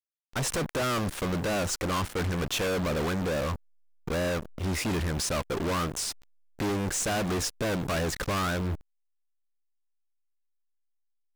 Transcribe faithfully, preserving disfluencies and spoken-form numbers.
I stepped down from the desk and offered him a chair by the window, where he seated himself at once, being sadly spent by his climb.